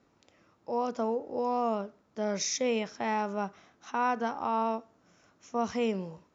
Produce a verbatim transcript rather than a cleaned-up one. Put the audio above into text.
Although all the sheep have had of him,